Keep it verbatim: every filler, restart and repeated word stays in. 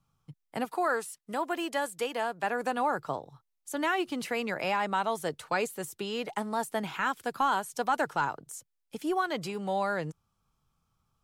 And of course, nobody does data better than Oracle. So now you can train your A I models at twice the speed and less than half the cost of other clouds. If you want to do more and